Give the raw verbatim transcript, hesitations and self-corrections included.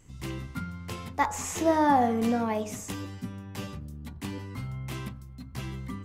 That's so nice.